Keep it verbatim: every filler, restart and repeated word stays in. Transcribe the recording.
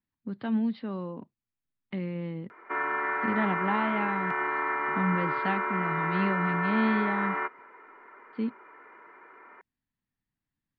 gusta mucho eh, ir a la playa, conversar con los amigos en ella. Sí,